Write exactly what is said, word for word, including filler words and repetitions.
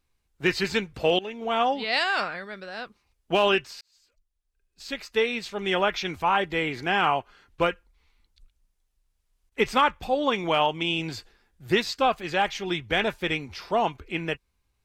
This isn't polling well? Yeah, I remember that. Well, it's six days from the election, five days now, but it's not polling well means this stuff is actually benefiting Trump in that